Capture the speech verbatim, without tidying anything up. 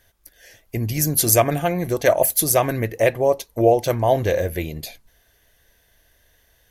In diesem Zusammenhang wird er oft zusammen mit Edward Walter Maunder erwähnt.